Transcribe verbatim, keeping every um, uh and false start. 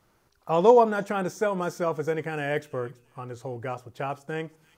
Although I'm not trying to sell myself as any kind of expert on this whole gospel chops thing,